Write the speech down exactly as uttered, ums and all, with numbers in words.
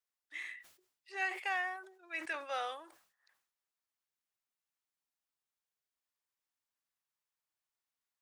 Chocado, muito bom.